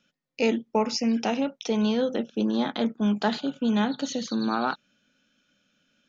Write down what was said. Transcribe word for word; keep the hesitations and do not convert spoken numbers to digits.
El porcentaje obtenido definía el puntaje final que se sumaba a la prueba.